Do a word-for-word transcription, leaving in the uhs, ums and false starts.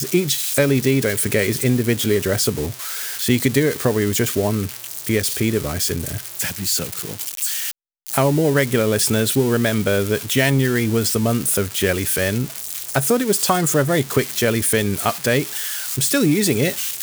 Each L E D, don't forget, is individually addressable. So you could do it probably with just one D S P device in there. That'd be so cool. Our more regular listeners will remember that January was the month of Jellyfin. I thought it was time for a very quick Jellyfin update. I'm still using it.